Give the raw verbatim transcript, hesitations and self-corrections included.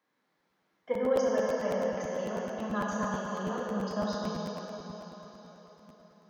Té dues obertures a l'exterior i una alçada interior d'uns dos metres.